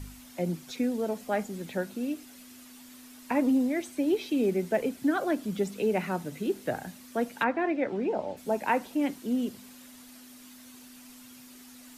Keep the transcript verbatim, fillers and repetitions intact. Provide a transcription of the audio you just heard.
and two little slices of turkey, I mean, you're satiated, but it's not like you just ate a half a pizza. Like, I gotta get real. Like, I can't eat